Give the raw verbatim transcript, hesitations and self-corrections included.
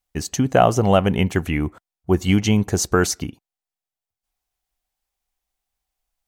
his two thousand eleven interview with Eugene Kaspersky.